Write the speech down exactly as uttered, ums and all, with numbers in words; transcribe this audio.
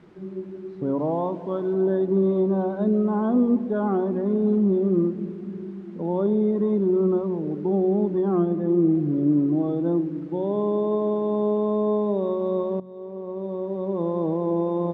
صراط الذين أنعمت عليهم غير المغضوب عليهم ولا الضالين.